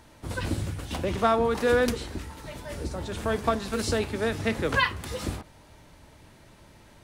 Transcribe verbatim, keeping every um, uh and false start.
Think about what we're doing. Let's not just throw punches for the sake of it. Pick them.